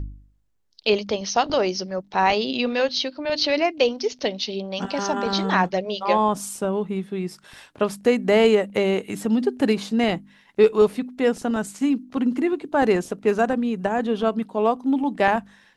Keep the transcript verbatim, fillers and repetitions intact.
Ele tem só dois, o meu pai e o meu tio, que o meu tio ele é bem distante, ele nem quer saber de Ah, nada, amiga. nossa, horrível isso. Para você ter ideia, é, isso é muito triste, né? Eu, eu fico pensando assim, por incrível que pareça, apesar da minha idade, eu já me coloco no lugar.